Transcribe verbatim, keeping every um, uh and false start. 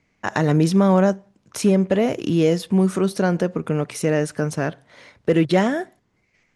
a, a la misma hora siempre y es muy frustrante porque uno quisiera descansar, pero ya